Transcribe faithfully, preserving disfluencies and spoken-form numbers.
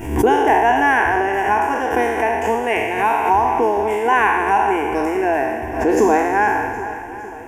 เริ่มจากด้านหน้าเลยนะครับก็จะเป็นการโคเล็กนะครับพร้อมตัววิลล่าครับนี่ตัวนี้เลยสวยๆนะฮะ